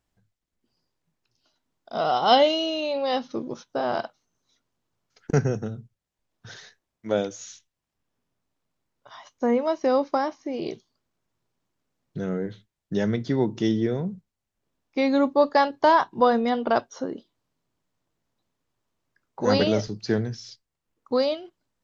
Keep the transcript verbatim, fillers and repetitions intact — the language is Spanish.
Ay, me asusta. Vas, Está demasiado fácil. a ver. Ya me equivoqué yo. ¿Qué grupo canta Bohemian Rhapsody? A ver Queen, las opciones. Queen,